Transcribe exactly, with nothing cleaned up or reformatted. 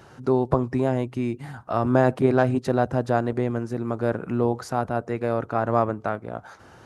दो पंक्तियां हैं कि अ, मैं अकेला ही चला था जानिबे मंजिल, मगर लोग साथ आते गए और कारवां बनता गया।